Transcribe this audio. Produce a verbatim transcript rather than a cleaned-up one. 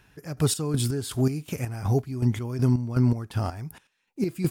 episodes this week, and I hope you enjoy them one more time. If you